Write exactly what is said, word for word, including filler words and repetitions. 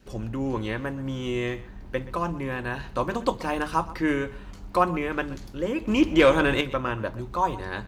ผมดูอย่างเงี้ยมันมีเป็นก้อนเนื้อนะแต่ไม่ต้องตกใจนะครับคือก้อนเนื้อมันเล็กนิดเดียวเท่านั้นเองประมาณแบบนิ้วก้อยนะ